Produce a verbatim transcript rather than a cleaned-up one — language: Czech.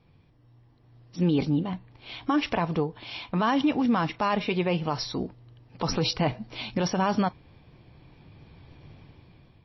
Zmírníme. Máš pravdu. Vážně už máš pár šedivých vlasů. Poslyšte, kdo se vás na